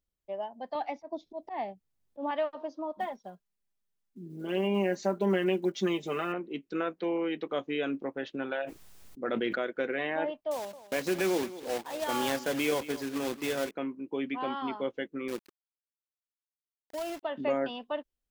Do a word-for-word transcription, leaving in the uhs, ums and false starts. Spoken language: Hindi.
बताओ, ऐसा कुछ होता है? तुम्हारे ऑफिस में होता है ऐसा? नहीं, ऐसा तो मैंने कुछ नहीं सुना। इतना तो ये तो काफी अनप्रोफेशनल है। बड़ा बेकार कर रहे हैं यार। वही तो। वैसे देखो, आ कमियां यार। सभी ऑफिस में होती है, हर कंपनी, कोई भी कंपनी हाँ, परफेक्ट नहीं होती। कोई भी परफेक्ट बट नहीं है पर